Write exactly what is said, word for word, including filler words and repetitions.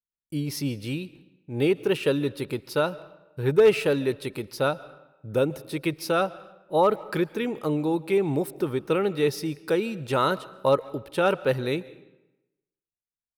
ECG, नेत्र शल्य चिकित्सा, हृदय शल्य चिकित्सा, दंत चिकित्सा और कृत्रिम अंगों के मुफ्त वितरण जैसी कई जांच और उपचार पहलें